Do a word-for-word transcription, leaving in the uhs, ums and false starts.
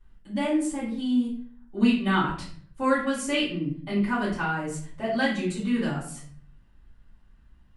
Then said he, Weep not, for it was Satan and covetise that led you to do thus.